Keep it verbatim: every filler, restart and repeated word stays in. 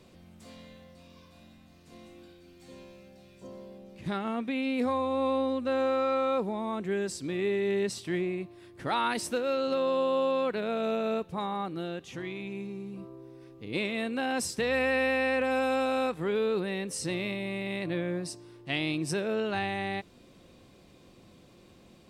Come behold the wondrous mystery, Christ the Lord upon the tree. In the stead of ruined sinners hangs a lamb.